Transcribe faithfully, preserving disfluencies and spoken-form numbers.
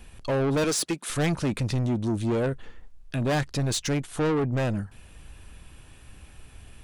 Oh, let us speak frankly, continued Louvieres, and act in a straightforward manner.